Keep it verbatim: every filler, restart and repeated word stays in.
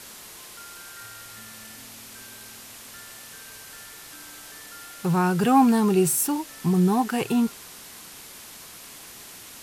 В огромном лесу много интересного.